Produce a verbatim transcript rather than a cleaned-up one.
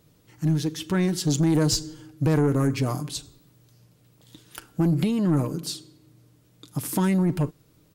and whose experience has made us better at our jobs. When Dean Rhodes, a fine Republican,